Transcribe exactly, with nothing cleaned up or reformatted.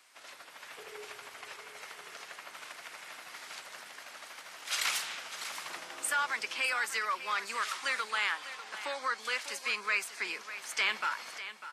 Sovereign to K R zero one, you are clear to land. The forward lift is being raised for you. Stand by. Stand by.